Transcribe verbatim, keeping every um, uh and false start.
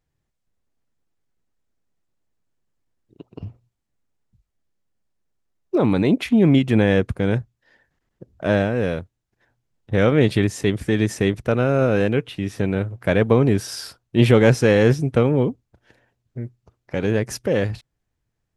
Não, mas nem tinha mídia na época, né? É, é. Realmente, ele sempre, ele sempre tá na é notícia, né? O cara é bom nisso. Em jogar C S, então, ô, o cara é expert.